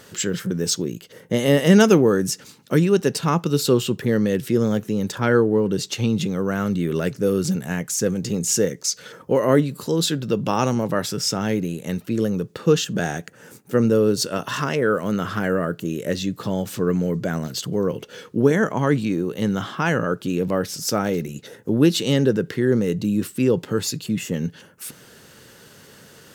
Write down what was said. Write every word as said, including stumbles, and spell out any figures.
scriptures for this week. In, in other words, are you at the top of the social pyramid feeling like the entire world is changing around you like those in Acts seventeen six? Or are you closer to the bottom of our society and feeling the pushback from those uh, higher on the hierarchy as you call for a more balanced world? Where are you in the hierarchy of our society? Which end of the pyramid do you feel persecution from?